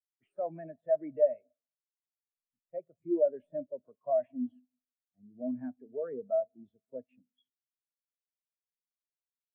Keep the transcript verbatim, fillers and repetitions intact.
or so minutes every day. Take a few other simple precautions, and you won't have to worry about these afflictions.